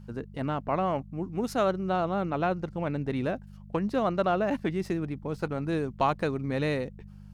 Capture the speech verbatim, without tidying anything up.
இது. ஏன்னா படம் மு முழுசா இருந்தாலும் நல்லா இருந்திருக்குமா என்னன்னு தெரியல. கொஞ்சம் வந்தனால விஜய் சேதுபதி போஸ்டர் வந்து பார்க்க உண்மையிலே